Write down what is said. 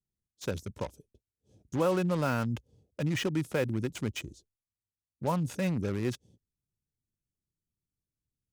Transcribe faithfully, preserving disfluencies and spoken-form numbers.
says the prophet. Dwell in the land, and you shall be fed with its riches. One thing there is